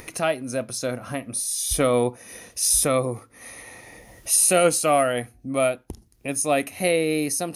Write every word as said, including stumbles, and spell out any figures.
Titans episode. I am so, so, so sorry. But it's like, hey, sometimes